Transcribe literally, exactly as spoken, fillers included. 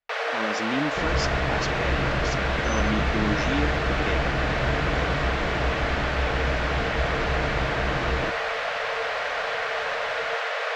Les nimfes hespèrides de la mitologia grega.